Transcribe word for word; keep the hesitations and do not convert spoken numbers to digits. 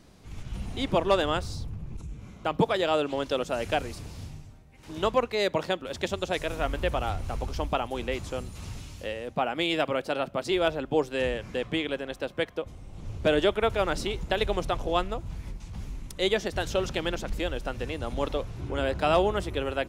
Y por lo demás, tampoco ha llegado el momento de los A D Carries. No porque, por ejemplo, es que son dos A D Carries realmente para... Tampoco son para muy late, son eh, para mid, aprovechar las pasivas, el boost de, de Piglet en este aspecto. Pero yo creo que aún así, tal y como están jugando, ellos están, son los que menos acciones están teniendo. Han muerto una vez cada uno, sí que es verdad